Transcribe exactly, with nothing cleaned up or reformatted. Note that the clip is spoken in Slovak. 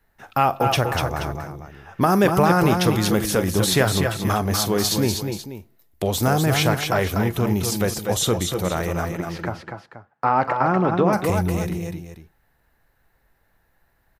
A očakávanie. Máme plány, čo by sme chceli dosiahnuť, máme svoje sny. Poznáme však aj vnútorný svet osoby, ktorá je nám blízka. A ak áno, do akej miery?